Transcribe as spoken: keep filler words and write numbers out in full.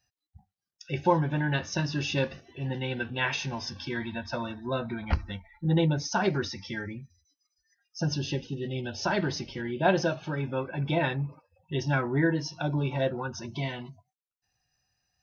a form of internet censorship in the name of national security. That's how they love doing everything. In the name of cybersecurity, censorship through the name of cybersecurity, that is up for a vote again. It has now reared its ugly head once again.